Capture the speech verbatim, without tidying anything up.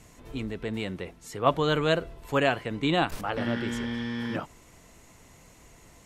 Independiente, ¿se va a poder ver fuera de Argentina? Malas noticias. No.